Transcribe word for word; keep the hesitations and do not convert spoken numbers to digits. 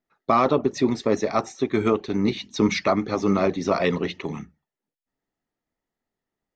Bader beziehungsweise Ärzte gehörten nicht zum Stammpersonal dieser Einrichtungen.